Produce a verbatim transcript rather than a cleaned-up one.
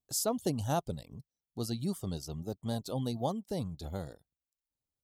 Something happening was a euphemism that meant only one thing to her.